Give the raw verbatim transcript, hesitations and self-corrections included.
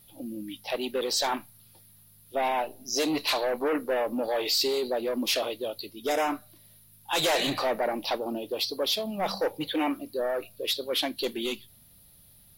عمومی تری برسم و ضمن تقابل با مقایسه و یا مشاهدات دیگرم اگر این کار برام توانایی داشته باشم و خب میتونم ادعا داشته باشم که به یک